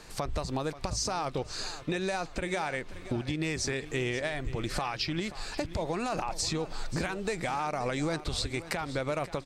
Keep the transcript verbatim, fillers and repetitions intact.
fantasma del passato. Nelle altre gare Udinese e Empoli facili, e poi con la Lazio grande gara, la Juventus che cambia peraltro